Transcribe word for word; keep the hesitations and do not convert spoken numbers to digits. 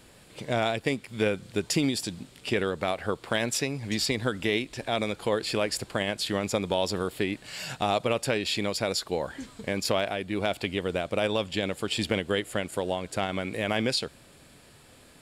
Uh, I think the, the team used to kid her about her prancing. Have you seen her gait out on the court? She likes to prance. She runs on the balls of her feet. Uh, but I'll tell you, she knows how to score. And so I, I do have to give her that. But I love Jennifer. She's been a great friend for a long time, and, and I miss her.